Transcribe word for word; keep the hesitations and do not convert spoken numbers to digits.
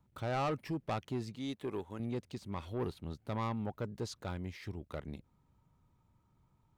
خیال چھُ پٲکیزگی تہٕ روحٲنیت کِس ماحولس منٛز تمام مُقدس کامہِ شروٗع کرنہِ۔